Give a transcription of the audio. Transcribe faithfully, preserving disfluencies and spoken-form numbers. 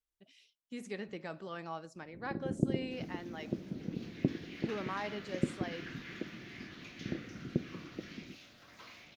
he's gonna think I'm blowing all of his money recklessly, and like, who am I to just like